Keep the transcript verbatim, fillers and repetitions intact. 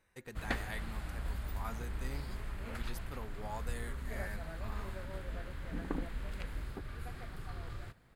like a diagonal type of closet thing. We just put a wall there and um,